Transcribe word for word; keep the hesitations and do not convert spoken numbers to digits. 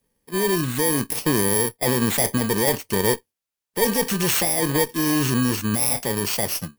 really very clear, other than the fact nobody else did it. They get to decide what is and is not a recession.